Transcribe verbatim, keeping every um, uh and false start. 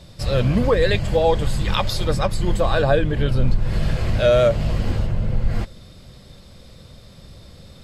Äh, nur Elektroautos, die absolut, das absolute Allheilmittel sind. Äh,